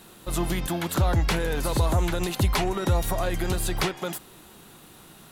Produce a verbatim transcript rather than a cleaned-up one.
So wie du tragen Pelz, aber haben dann nicht die Kohle dafür eigenes Equipment.